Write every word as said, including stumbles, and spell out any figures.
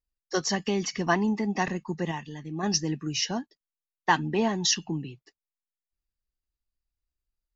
Tots aquells que van intentar recuperar-la de mans del bruixot també han sucumbit.